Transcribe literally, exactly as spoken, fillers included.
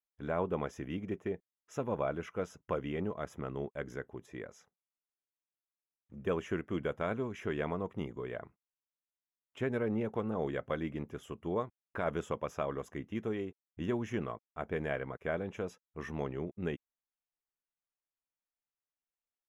liaudamas įvykdyti savavališkas pavienių asmenų egzekucijas. Dėl šiurpių detalių šioje mano knygoje. Čia nėra nieko nauja palyginti su tuo, ką viso pasaulio skaitytojai jau žino apie nerimą keliančias žmonių naikinimą.